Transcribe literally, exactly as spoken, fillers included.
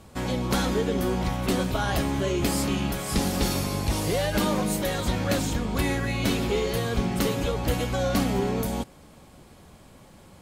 In my living room, feel the fireplace heat. Head on upstairs and rest your weary head and take your pick of the